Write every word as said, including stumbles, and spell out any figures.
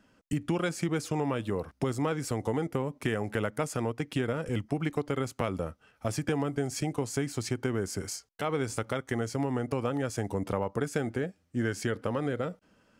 y tú recibes uno mayor. Pues Madison comentó que aunque la casa no te quiera, el público te respalda, así te manden cinco, seis o siete veces. Cabe destacar que en ese momento Dania se encontraba presente y de cierta manera